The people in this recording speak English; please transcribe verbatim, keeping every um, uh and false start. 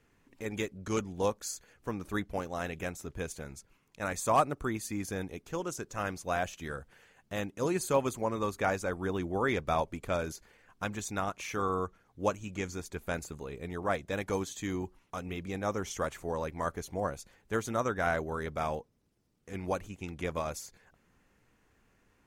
and get good looks from the three-point line against the Pistons. And I saw it in the preseason. It killed us at times last year. And Ilyasova is one of those guys I really worry about because I'm just not sure what he gives us defensively. And you're right. Then it goes to uh, maybe another stretch four like Marcus Morris. There's another guy I worry about in what he can give us.